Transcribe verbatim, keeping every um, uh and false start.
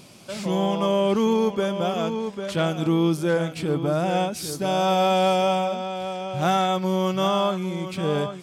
شونو رو به من چند روزه که بستن، همونایی که